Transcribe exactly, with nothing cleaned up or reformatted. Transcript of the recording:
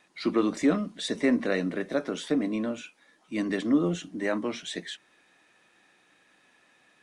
Su producción se centra en retratos femeninos y en desnudos de ambos sexos.